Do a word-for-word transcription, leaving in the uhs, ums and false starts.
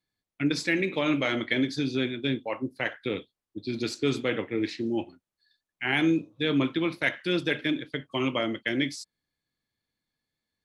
Understanding quantum biomechanics is another important factor, which is discussed by Doctor Rishi Mohan. And there are multiple factors that can affect quantum biomechanics.